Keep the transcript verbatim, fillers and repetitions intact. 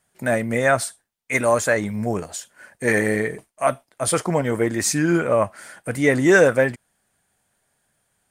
er I med os, eller også er I imod os. Øh, og, og så skulle man jo vælge side, og, og de allierede valgte